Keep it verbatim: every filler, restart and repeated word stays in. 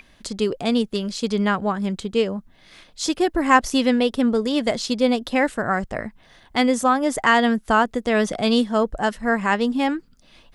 to do anything she did not want him to do. She could perhaps even make him believe that she didn't care for Arthur, and as long as Adam thought that there was any hope of her having him,